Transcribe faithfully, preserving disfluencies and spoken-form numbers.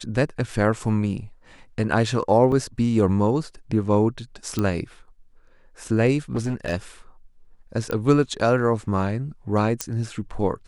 that affair for me, and I shall always be your most devoted slave. Slave with an F. As a village elder of mine writes in his report,